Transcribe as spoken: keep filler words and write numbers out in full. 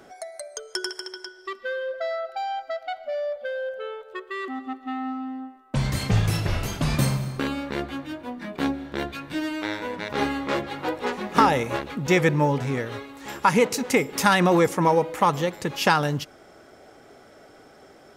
Hi, David Mould here. I had to take time away from our project to challenge